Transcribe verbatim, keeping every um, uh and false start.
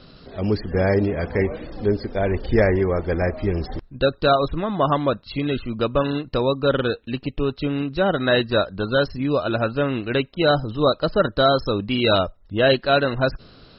a musu bayani a kai don su ƙara kiyayewa ga lafiyansu. Dokta Usman Muhammad shine shugaban tawagar likitocin jihar Niger da za su yi wa alhazan rakiya zuwa ƙasar ta Saudiya. Ya yi ƙarin haske